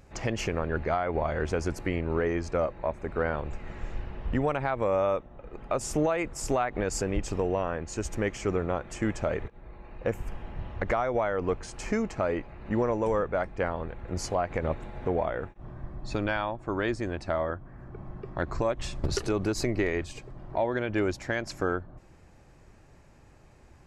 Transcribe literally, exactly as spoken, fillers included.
tension on your guy wires as it's being raised up off the ground. You want to have a, a slight slackness in each of the lines just to make sure they're not too tight. If a guy wire looks too tight, you want to lower it back down and slacken up the wire. So now for raising the tower, our clutch is still disengaged. All we're going to do is transfer